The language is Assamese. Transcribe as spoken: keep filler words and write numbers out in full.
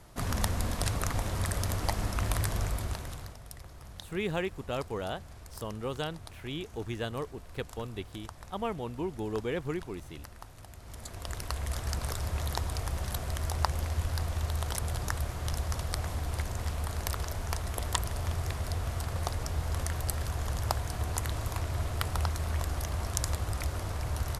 শ্ৰীহাৰিকোটাৰ পৰা চন্দ্ৰযান থ্ৰী অভিযানৰ উৎক্ষেপণ দেখি আমাৰ মনবোৰ গৌৰৱেৰে ভৰি পৰিছিল।